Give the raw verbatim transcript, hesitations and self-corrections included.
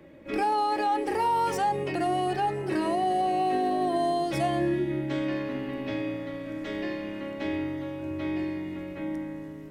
Brot und Rosen, Brot und Rosen.